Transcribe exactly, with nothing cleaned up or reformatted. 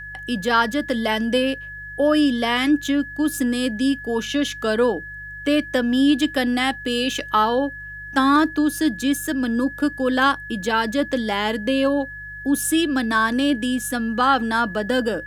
इजाजत लैंदे होई लैन च घुसने दी कोशश करो ते तमीज कन्नै पेश आओ तां तुस जिस मनुक्ख कोला इजाजत लै'रदे ओ उस्सी मनाने दी संभावना बधग।